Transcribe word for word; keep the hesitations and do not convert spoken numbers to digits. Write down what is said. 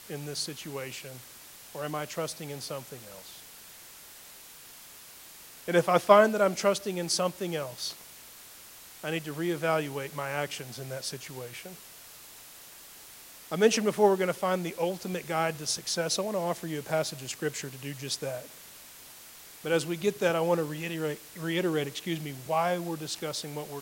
in this situation, or am I trusting in something else? And if I find that I'm trusting in something else, I need to reevaluate my actions in that situation. I mentioned before we're going to find the ultimate guide to success. I want to offer you a passage of Scripture to do just that. But as we get that, I want to reiterate, reiterate, excuse me, why we're discussing what we're